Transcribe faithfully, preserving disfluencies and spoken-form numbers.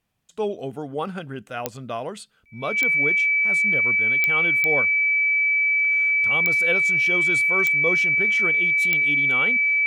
stole over one hundred thousand dollars, much of which has never been accounted for. Thomas Edison shows his first motion picture in eighteen eighty-nine,